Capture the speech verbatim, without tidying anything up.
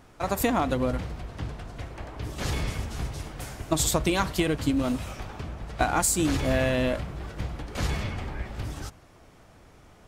cara tá ferrado agora. Nossa, só tem arqueiro aqui, mano. Assim, é...